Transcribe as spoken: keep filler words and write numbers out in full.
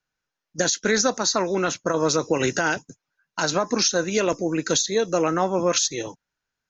Després de passar algunes proves de qualitat, es va procedir a la publicació de la nova versió.